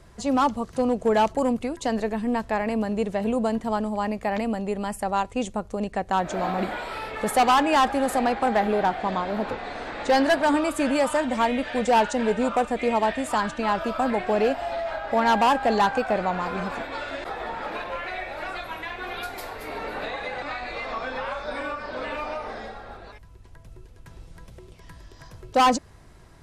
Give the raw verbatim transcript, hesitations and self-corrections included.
માં ભક્તોનું ઘોડાપુર ઉમટ્યું। ચંદ્રગ્રહણના કારણે મંદિર વહેલું બંધ થવાનું હોવાને કારણે મંદિરમાં સવારથી જ ભક્તોની કતાર જોવા મળી તો સવારની આરતીનો સમય પણ વહેલો રાખવામાં આવ્યો હતો। ચંદ્રગ્રહણની સીધી અસર ધાર્મિક પૂજા અર્ચન વિધિ ઉપર થતી હોવાથી સાંજની આરતી પણ બપોરે પોણા બાર કલાકે કરવામાં આવી હતી। તો આજે